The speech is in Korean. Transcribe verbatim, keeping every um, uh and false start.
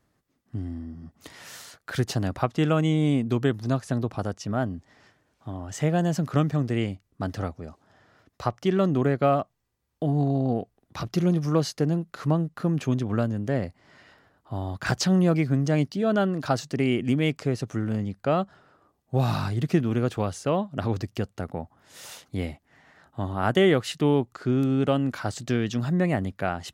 음, 그렇잖아요. 밥 딜런이 노벨 문학상도 받았지만 어, 세간에선 그런 평들이 많더라고요. 밥 딜런 노래가 어, 밥 딜런이 불렀을 때는 그만큼 좋은지 몰랐는데 어, 가창력이 굉장히 뛰어난 가수들이 리메이크해서 부르니까 와, 이렇게 노래가 좋았어? 라고 느꼈다고. 예, 어, 아델 역시도 그런 가수들 중 한 명이 아닐까 싶습니다.